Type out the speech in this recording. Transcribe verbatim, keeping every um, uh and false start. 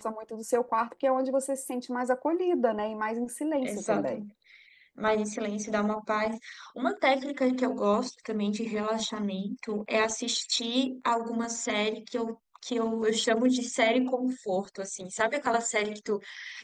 muito do seu quarto, que é onde você se sente mais acolhida, né? E mais em silêncio também. Exatamente. Mais em silêncio, dá uma paz. Uma técnica que eu gosto também de relaxamento é assistir alguma série que eu, que eu, eu chamo de série conforto, assim. Sabe aquela série que tu